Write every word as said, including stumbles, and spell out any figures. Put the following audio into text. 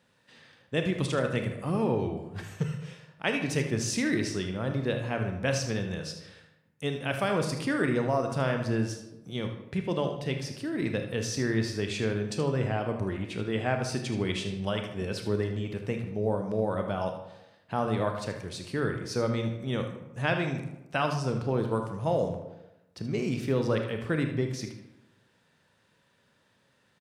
Then people started thinking, oh, I need to take this seriously. You know, I need to have an investment in this. And I find with security, a lot of the times is, you know, people don't take security that as serious as they should until they have a breach or they have a situation like this where they need to think more and more about how they architect their security. So, I mean, you know, having thousands of employees work from home, to me, feels like a pretty big security.